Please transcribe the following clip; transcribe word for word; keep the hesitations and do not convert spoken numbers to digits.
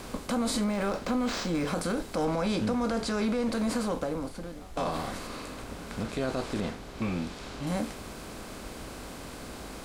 楽しめる楽しいはずと思い、うん、友達をイベントに誘ったりもする。ああ抜け当たってるやん。うんね